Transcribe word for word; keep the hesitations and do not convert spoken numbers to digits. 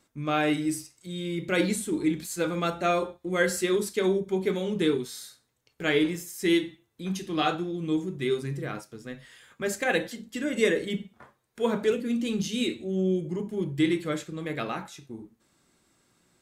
Mas, e para isso, ele precisava matar o Arceus, que é o Pokémon Deus. Pra ele ser intitulado o novo Deus, entre aspas, né? Mas, cara, que, que doideira. E, porra, pelo que eu entendi, o grupo dele, que eu acho que o nome é Galáctico...